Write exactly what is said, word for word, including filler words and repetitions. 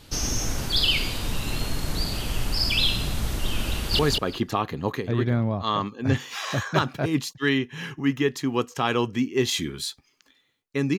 Voice by Keep Talking. Okay. You're doing well. Um, and then on page three, we get to what's titled The Issues. And these